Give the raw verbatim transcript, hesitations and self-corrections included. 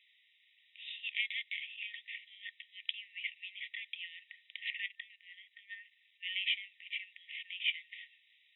Ada tadi yang satu lagi with mini stadion, terus kata about relation between both nations.